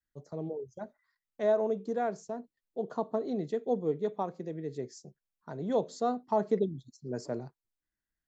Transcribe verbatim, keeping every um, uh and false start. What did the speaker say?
tanımı olacak. Eğer onu girersen o kapan inecek, o bölgeye park edebileceksin. Hani yoksa park edemeyeceksin mesela.